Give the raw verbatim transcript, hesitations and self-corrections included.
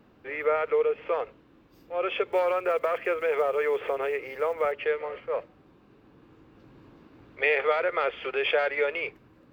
ریور، لرستان. بارش باران در برخی از محورهای استان‌های ایلام و کرمانشاه. محور مسعود شریانی.